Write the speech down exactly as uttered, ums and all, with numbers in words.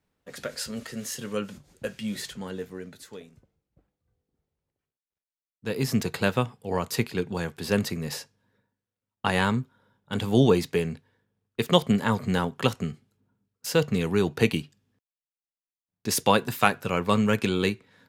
I expect some considerable abuse to my liver in between. There isn't a clever or articulate way of presenting this. I am, and have always been, if not an out-and-out glutton, certainly a real piggy. Despite the fact that I run regularly,